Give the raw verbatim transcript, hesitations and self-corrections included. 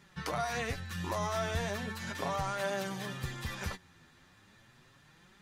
Break my mind.